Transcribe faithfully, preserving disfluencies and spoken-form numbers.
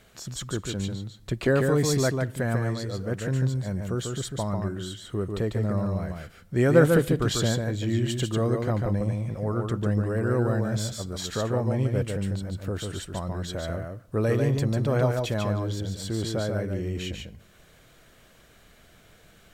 subscriptions to carefully selected families of veterans and first responders who have taken their own life. The other fifty percent is used to grow the company in order to bring greater awareness of the struggle many veterans and first responders have relating to mental health challenges and suicide ideation.